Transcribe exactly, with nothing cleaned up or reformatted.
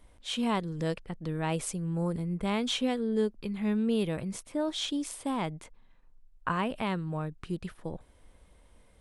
She had looked at the rising moon, and then she had looked in her mirror, and still she said, "I am more beautiful."